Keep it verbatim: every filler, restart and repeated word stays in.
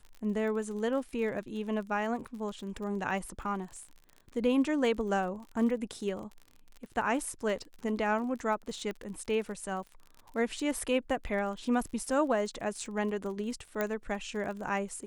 and there was little fear of even a violent convulsion throwing the ice upon us. The danger lay below, under the keel. If the ice split, then down would drop the ship and stave herself, or if she escaped that peril, she must be so wedged as to render the least further pressure of the ice